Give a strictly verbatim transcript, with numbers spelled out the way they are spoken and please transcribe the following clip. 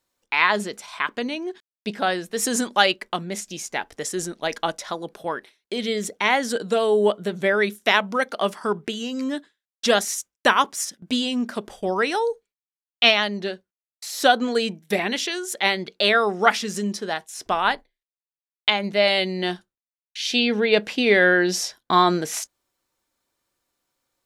as it's happening, because this isn't like a Misty Step. This isn't like a teleport. It is as though the very fabric of her being just stops being corporeal and suddenly vanishes, and air rushes into that spot. And then she reappears on the st-